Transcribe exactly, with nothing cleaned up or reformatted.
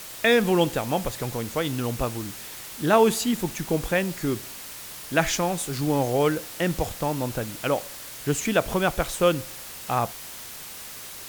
involontairement parce qu'encore une fois, ils ne l'ont pas voulu. Là aussi, il faut que tu comprennes que la chance joue un rôle important dans ta vie. Alors, je suis la première personne à